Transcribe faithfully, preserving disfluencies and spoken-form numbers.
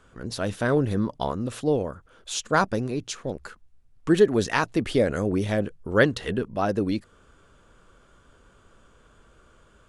I found him on the floor, strapping a trunk. Bridget was at the piano we had rented by the week.